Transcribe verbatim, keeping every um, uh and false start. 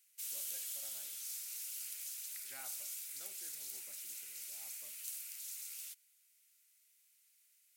do Atlético Paranaense. Japa, não fez uma boa partida também, Japa.